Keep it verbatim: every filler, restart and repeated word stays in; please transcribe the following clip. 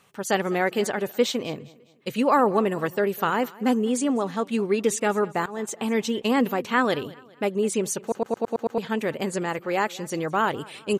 percent of Americans are deficient in. If you are a woman over thirty-five, magnesium will help you rediscover balance, energy, and vitality. Magnesium supports three hundred enzymatic reactions in your body, including